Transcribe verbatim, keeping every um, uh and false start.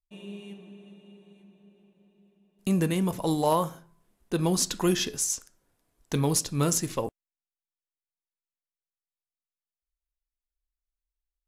In the name of Allah, the most gracious, the most merciful.